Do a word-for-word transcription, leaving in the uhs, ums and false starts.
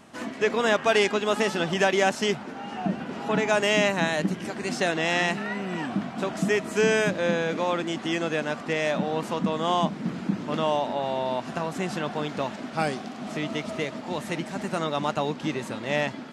でこのやっぱり小島選手の左足、これがね、的確でしたよね。直接ゴールにっていうのではなくて、大外のこの畑尾選手のポイント、はい、ついてきて、ここを競り勝てたのがまた大きいですよね。